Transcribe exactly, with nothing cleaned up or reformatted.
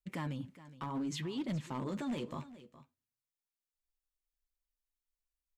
Gummy. Always read and follow the label.